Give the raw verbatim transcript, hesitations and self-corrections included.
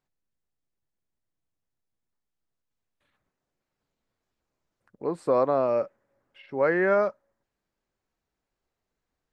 بص انا شويه